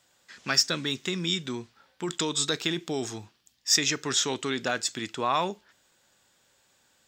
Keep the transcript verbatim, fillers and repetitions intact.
mas também temido por todos daquele povo, seja por sua autoridade espiritual,